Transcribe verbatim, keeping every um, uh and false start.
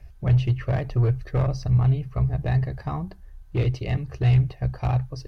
When she tried to withdraw some money from her bank account, the A T M claimed her card was